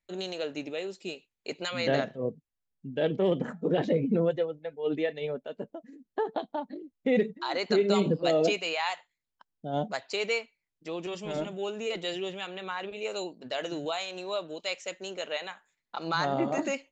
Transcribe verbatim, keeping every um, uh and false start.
नहीं निकलती थी भाई उसकी, इतना डर मजेदार। तो डर तो होता होगा, लेकिन वो जब उसने बोल दिया नहीं होता तो फिर अरे तब फिर तो नहीं हम हंसा होगा। बच्चे थे यार, हाँ। बच्चे थे। जोश जोश में उसने हाँ। बोल दिया, जस जोश में हमने मार भी लिया, तो दर्द हुआ या नहीं हुआ वो तो एक्सेप्ट नहीं कर रहे हैं ना, हम मान लेते हाँ। थे।